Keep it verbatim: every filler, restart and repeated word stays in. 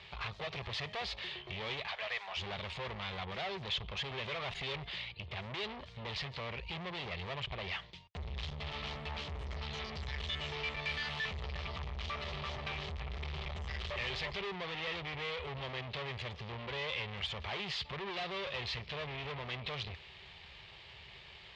a cuatro pesetas, y hoy hablaremos de la reforma laboral, de su posible derogación y también del sector inmobiliario. Vamos para allá. El sector inmobiliario vive un momento de incertidumbre en nuestro país. Por un lado, el sector ha vivido momentos de